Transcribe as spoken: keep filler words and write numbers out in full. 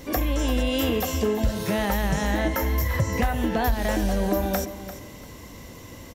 Ritunggat gambaran wong